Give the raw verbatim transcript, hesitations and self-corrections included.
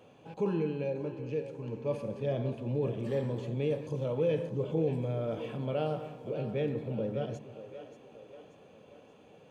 كل المنتوجات تكون متوفرة فيها من تمور غلال موسمية، خضروات، لحوم حمراء وألبان، لحوم بيضاء.